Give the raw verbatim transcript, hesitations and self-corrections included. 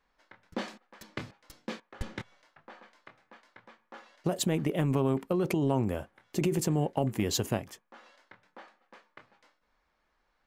Let's make the envelope a little longer to give it a more obvious effect.